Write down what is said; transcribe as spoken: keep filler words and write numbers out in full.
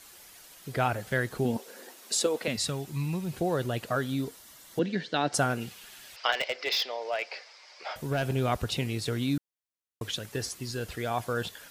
Got it. Very cool. So, okay. So moving forward, like, are you, what are your thoughts on, on additional like revenue opportunities? Are you like this, these are the three offers,